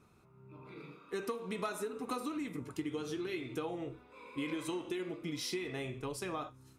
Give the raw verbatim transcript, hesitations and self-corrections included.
Eu tô me baseando por causa do livro, porque ele gosta de ler, então... E ele usou o termo clichê, né? Então, sei lá.